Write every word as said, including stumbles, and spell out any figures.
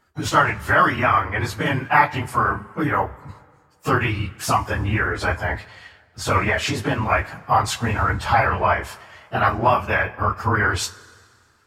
who started very young and has been acting for, you know, thirty something years, I think. So yeah, she's been like on screen her entire life. And I love that her career's